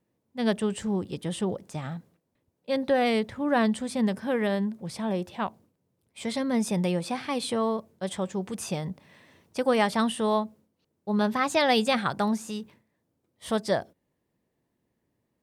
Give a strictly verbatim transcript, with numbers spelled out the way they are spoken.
那个住处也就是我家。面对突然出现的客人，我吓了一跳，学生们显得有些害羞而踌躇不前。结果姚香说：“我们发现了一件好东西。”说着